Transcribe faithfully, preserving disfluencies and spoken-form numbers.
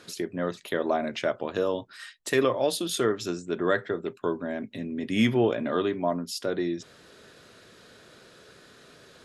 University of North Carolina, Chapel Hill. Taylor also serves as the director of the program in Medieval and Early Modern Studies